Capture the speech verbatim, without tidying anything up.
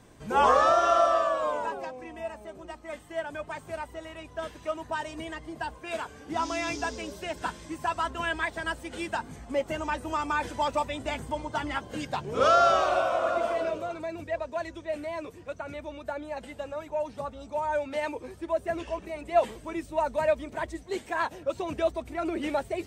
Não! Até a primeira, segunda, terceira, meu parceiro, acelerei tanto que eu não parei nem na quinta-feira. E amanhã ainda tem sexta, e sabadão é marcha na seguida. Metendo mais uma marcha igual Jovem Dex, vou mudar minha vida. Pode crer, meu mano, mas não beba gole do veneno. Eu também vou mudar minha vida, não igual o jovem, igual eu mesmo. Se você não compreendeu, por isso agora eu vim pra te explicar. Eu sou um deus, tô criando rima, cê